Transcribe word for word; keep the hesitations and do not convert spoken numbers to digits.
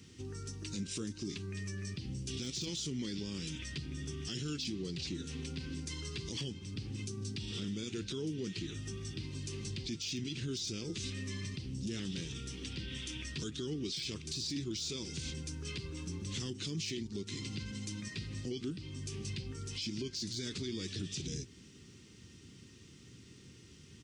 And frankly, that's also my line. I heard you went here. Oh, I met a girl went here. Did she meet herself? Yeah, man. Our girl was shocked to see herself. How come she ain't looking? Older? She looks exactly like her today.